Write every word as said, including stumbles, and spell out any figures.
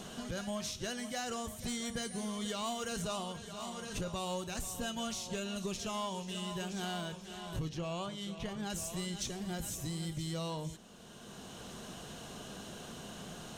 به مشکل گرفتی بگو یا رضا که با دست مشکل گشا میدهد. کجایی که هستی چه هستی بیا